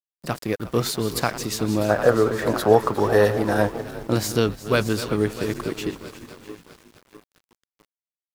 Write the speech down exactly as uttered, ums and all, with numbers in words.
have to get the bus or the taxi somewhere. Everybody thinks walkable here, you know, unless the weather's horrific, which it